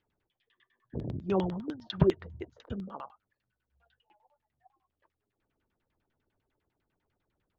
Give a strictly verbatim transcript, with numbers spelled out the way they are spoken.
Your woman's wit is the mark.